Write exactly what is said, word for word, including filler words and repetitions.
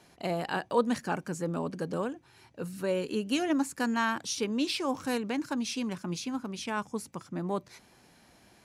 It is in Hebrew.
עוד מחקר כזה מאוד גדול, והגיעו למסקנה שמי שאוכל בין חמישים ל-חמישים וחמישה אחוז פחמימות